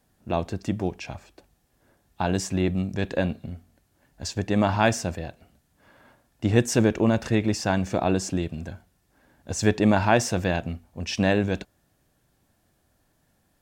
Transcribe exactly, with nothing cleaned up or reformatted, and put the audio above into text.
lautet die Botschaft. Alles Leben wird enden. Es wird immer heißer werden. Die Hitze wird unerträglich sein für alles Lebende. Es wird immer heißer werden und schnell wird